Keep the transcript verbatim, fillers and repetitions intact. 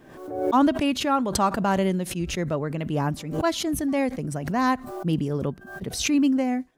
On the Patreon, we'll talk about it in the future, but we're going to be answering questions in there, things like that. Maybe a little bit of streaming there.